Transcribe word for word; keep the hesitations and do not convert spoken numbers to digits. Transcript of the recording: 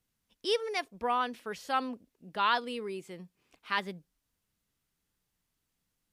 Even if Bronn, for some godly reason, has a